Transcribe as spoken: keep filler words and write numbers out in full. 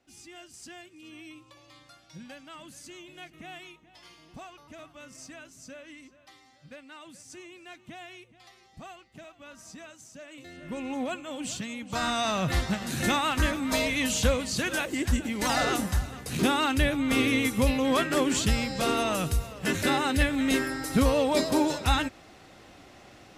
سياسي لنا وسينكي فالك سياسي لنا وسينكي فالك سياسي قل ونو شيبا خانمي شو سلايدي وا خانمي قل ونو شيبا خانمي توكو